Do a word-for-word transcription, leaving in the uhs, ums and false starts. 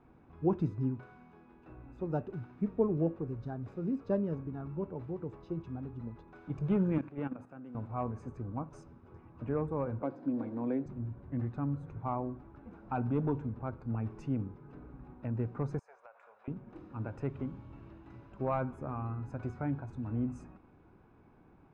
what is new, so that people walk with the journey. So this journey has been a lot of, lot of change management. It gives me a clear understanding of how the system works. It also imparts me my knowledge in, in returns to how I'll be able to impact my team and the processes that we'll be undertaking towards uh, satisfying customer needs